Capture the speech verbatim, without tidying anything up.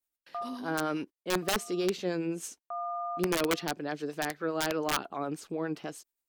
Um, investigations, you know, which happened after the fact, relied a lot on sworn tes-